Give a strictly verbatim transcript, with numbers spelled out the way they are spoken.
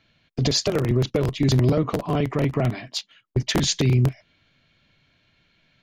The distillery was built using local I-grade granite with two steam